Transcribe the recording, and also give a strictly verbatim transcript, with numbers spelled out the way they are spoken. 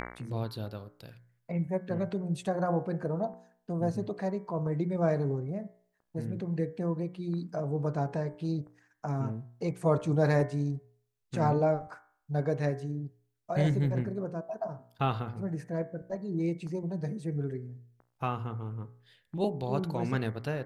चीजें। बहुत ज्यादा होता है। इनफैक्ट अगर तो तुम इंस्टाग्राम ओपन करो ना, तो वैसे हम्म। तो खैर एक कॉमेडी में वायरल हो रही है, जिसमें हम्म। तुम देखते होगे कि अ, वो बताता है कि अ, हम्म। एक फॉर्चूनर है जी, चार हम्म। लाख नगद है जी, और हम्म। ऐसे हम्म। कर हम्म। करके बताता है ना। हाँ हाँ हाँ। उसमें डिस्क्राइब करता है कि ये चीजें उन्हें दहेज में मिल रही हैं। हाँ हाँ हाँ हाँ। वो तो बहुत वैसे कॉमन है, पता है।